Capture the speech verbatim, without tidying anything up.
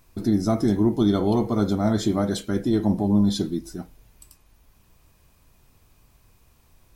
utilizzati nel gruppo di lavoro per ragionare sui vari aspetti che compongono il servizio.